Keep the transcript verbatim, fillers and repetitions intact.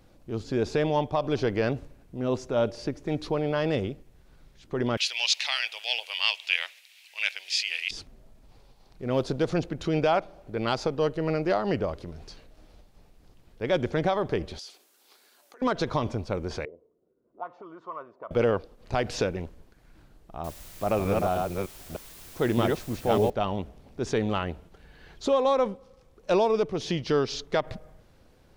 You'll see the same one published again, Milstad sixteen twenty-nine A, which is pretty much the most current of all of them out there on F M E C As. You know what's the difference between that, the NASA document, and the Army document? They got different cover pages. Pretty much the contents are the same. Actually, this one has got better typesetting. Uh, pretty much we follow down the same line. So a lot of a lot of the procedures got